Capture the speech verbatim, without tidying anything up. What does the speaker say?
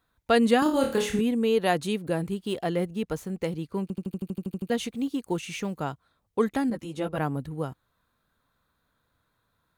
पंजाब और कश्मीर में राजीव गांधी की अलहदगी पसंद तहरीकों की गला शिकनी की कोशिशों का उल्टा नतीजा बरामद हुआ।